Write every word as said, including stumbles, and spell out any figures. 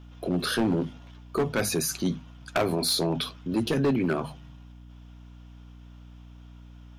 Contre Raymond Kopaszewski, avant-centre des cadets du Nord.